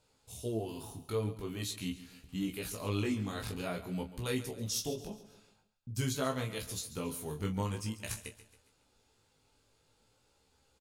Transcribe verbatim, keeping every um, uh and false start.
gore, goedkope whisky die ik echt alleen maar gebruik om mijn pleet te ontstoppen. Dus daar ben ik echt als de dood voor. Ik ben Bonnetti echt...